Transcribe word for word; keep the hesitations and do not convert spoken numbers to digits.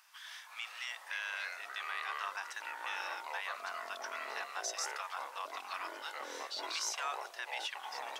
Milli e, demək, ədalətin e, müəyyən mənada köhnələnməsi istiqamətində addımlar atılır. Bu missiya təbii ki, bu fond